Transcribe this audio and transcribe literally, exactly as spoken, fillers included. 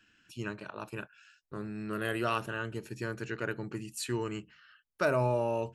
che alla fine non, non è arrivata neanche effettivamente a giocare competizioni, però